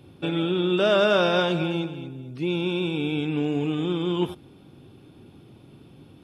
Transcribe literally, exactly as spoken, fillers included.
الله الدين